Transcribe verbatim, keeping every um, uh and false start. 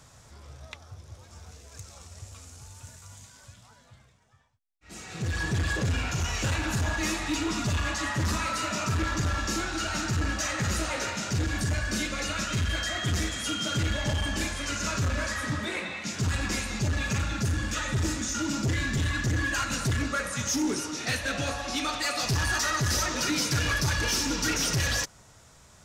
Er ist der Boss, die macht erst auf Wasser, dann auf Freunde, die ich einfach weiter Schule bin.